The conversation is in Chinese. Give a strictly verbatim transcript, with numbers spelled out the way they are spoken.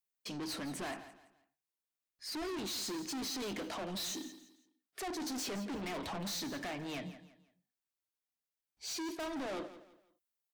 情的存在。所以《史记》是一个通史，在这之前并没有通史的概念。西方的